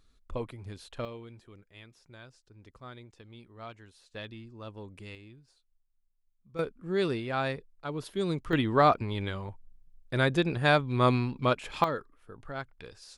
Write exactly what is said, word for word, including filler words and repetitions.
poking his toe into an ant's nest and declining to meet Roger's steady, level gaze. But really, I, I was feeling pretty rotten, you know, and I didn't have mum much heart for practice.